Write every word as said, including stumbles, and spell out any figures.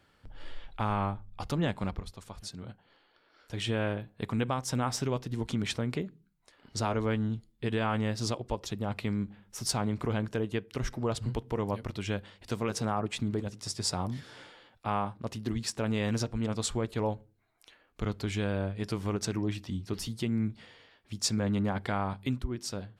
A, a to mě jako naprosto fascinuje. Takže jako nebát se následovat ty divoký myšlenky, zároveň ideálně se zaopatřit nějakým sociálním kruhem, který tě trošku bude aspoň podporovat, hmm. protože je to velice náročný být na té cestě sám. A na té druhé straně je nezapomínat na to svoje tělo, protože je to velice důležitý. To cítění, víceméně nějaká intuice,